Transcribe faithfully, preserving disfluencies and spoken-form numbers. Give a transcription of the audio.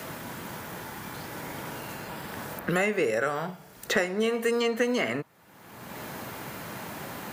Ma è vero? Cioè niente niente niente.